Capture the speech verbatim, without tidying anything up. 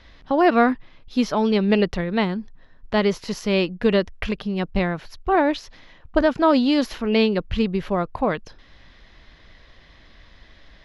However, he's only a military man, that is to say, good at clicking a pair of spurs, but of no use for laying a plea before a court.